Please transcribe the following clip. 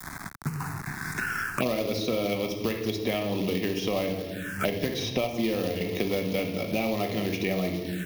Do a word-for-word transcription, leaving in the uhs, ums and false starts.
All right, let's uh, let's break this down a little bit here. So I I picked Stuff E R A because that, that that one I can understand. Like